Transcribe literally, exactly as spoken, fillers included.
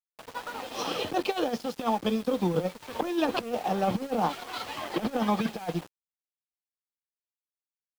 Perché adesso stiamo per introdurre quella che è la vera, la vera novità di